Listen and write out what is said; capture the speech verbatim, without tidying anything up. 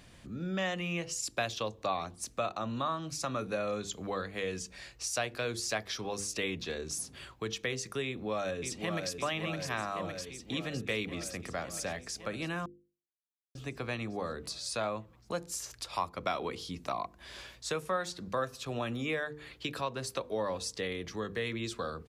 many special thoughts, but among some of those were his psychosexual stages, which basically was him was, explaining was, how was, even was, babies was, think about was, sex, but you know, think of any words. So let's talk about what he thought. So first, birth to one year, he called this the oral stage, where babies were